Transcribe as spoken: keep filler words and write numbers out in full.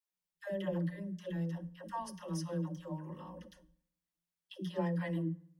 Pöydällä kynttilöitä ja taustalla soivat joululaulut. Ikiaikainen